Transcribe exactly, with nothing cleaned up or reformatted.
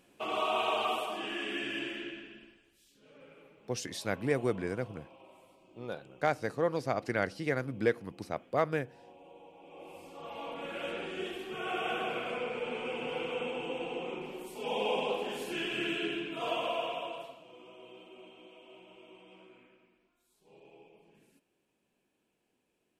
Πώς στην Αγγλία Wembley δεν έχουνε? Ναι, ναι. Κάθε χρόνο θα, από την αρχή, για να μην μπλέκουμε που θα πάμε.